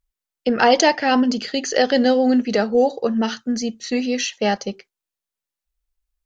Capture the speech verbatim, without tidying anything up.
Im Alter kamen die Kriegserinnerungen wieder hoch und machten sie psychisch fertig.